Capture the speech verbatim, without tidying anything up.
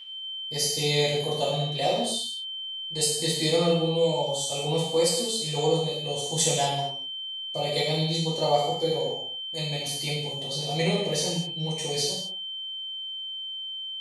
este, recortaron empleados, des- despidieron algunos, algunos puestos y luego los, me- los fusionaron para que hagan el mismo trabajo, pero en menos tiempo. Entonces, a mí no me parece mucho eso.